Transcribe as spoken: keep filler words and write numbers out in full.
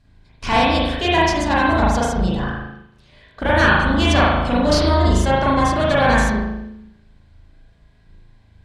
다행히 크게 다친 사람은 없었습니다. 그러나 분기점 경고 신호는 있었던 것으로 드러났습니다.